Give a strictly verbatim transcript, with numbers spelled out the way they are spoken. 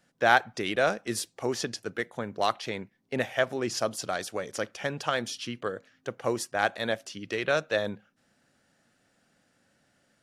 that data is posted to the Bitcoin blockchain in a heavily subsidized way. It's like ten times cheaper to post that N F T data than